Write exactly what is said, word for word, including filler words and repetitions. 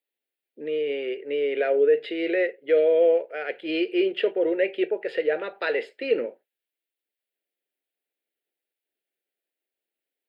ni, ni la U de Chile. Yo aquí hincho por un equipo que se llama Palestino.